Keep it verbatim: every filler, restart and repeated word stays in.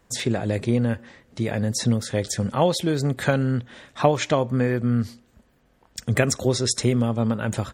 viele Allergene, die eine Entzündungsreaktion auslösen können. Hausstaubmilben, ein ganz großes Thema, weil man einfach